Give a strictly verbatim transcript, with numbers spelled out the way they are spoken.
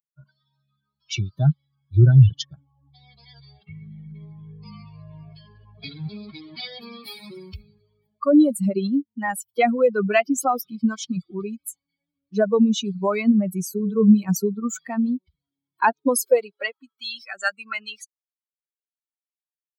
Čita Juraj Hrčka. Koniec hry nás vťahuje do bratislavských nočných ulic, žabomyších vojen medzi súdruhmi a súdružkami, atmosféry prepitých a zadimených